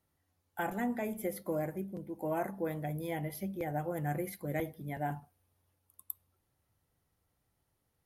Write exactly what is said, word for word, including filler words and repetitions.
Harlangaitzezko erdi-puntuko arkuen gainean esekia dagoen harrizko eraikina da.